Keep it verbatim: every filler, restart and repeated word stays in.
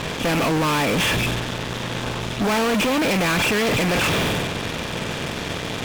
them alive. While again inaccurate in the